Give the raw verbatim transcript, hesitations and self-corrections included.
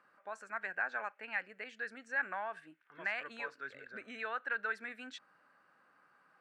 propostas, na verdade, ela tem ali desde dois mil e dezenove. A nossa né? proposta e, dois mil e dezenove. E outra dois mil e vinte.